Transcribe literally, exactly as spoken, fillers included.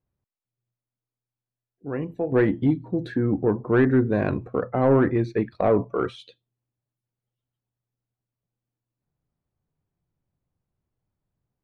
Rainfall rate equal to or greater than per hour is a cloudburst.